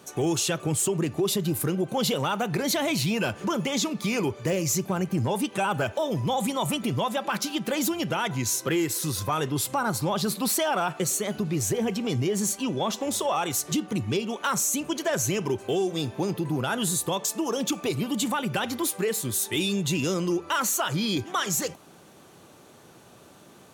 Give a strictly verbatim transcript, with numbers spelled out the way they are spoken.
Coxa com sobrecoxa de frango congelada Granja Regina. Bandeja um quilo, dez reais e quarenta e nove centavos cada, ou nove reais e noventa e nove centavos a partir de três unidades. Preços válidos para as lojas do Ceará, exceto Bezerra de Menezes e Washington Soares, de primeiro a cinco de dezembro, ou enquanto durarem os estoques durante o período de validade dos preços. Fim de ano, açaí, mais